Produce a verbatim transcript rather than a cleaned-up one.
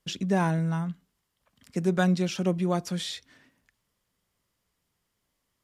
idealna, kiedy będziesz robiła coś